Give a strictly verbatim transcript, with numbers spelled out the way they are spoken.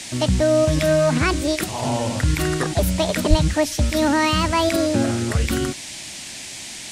To you हाँ जी, इस पे इतने खुश क्यों हो है भाई?